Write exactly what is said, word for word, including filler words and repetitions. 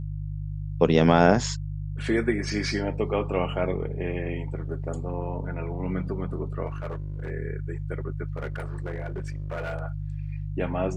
por llamadas. Fíjate que sí, sí me ha tocado trabajar eh, interpretando, en algún momento me tocó trabajar eh, de intérprete para casos legales y para llamadas